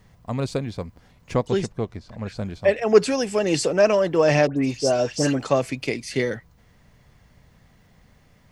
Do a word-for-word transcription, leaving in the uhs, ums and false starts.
I'm going to send you some chocolate Please. chip cookies. I'm going to send you some. And, and what's really funny is, so not only do I have these uh, cinnamon coffee cakes here,